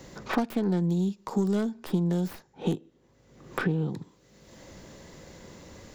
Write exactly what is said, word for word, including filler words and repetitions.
Fortunately, cooler, cleaner heads prevailed.